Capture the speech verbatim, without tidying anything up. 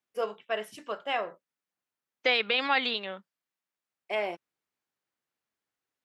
ovo que parece tipo hotel? Sei, bem molinho. É.